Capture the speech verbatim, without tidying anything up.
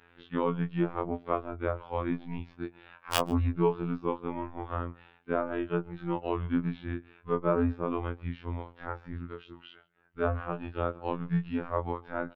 خیالگی هوا فقط در خارج نیسته، هوای داخل ساختمان ها هم در حقیقت میتونه آلوده بشه و برای سلامتی شما تأثیر داشته باشه. در حقیقت آلودگی هوا